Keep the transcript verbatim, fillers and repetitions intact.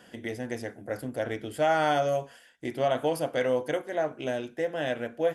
y piensan que se compraste un carrito usado y toda la cosa, pero creo que la la el tema de repuestos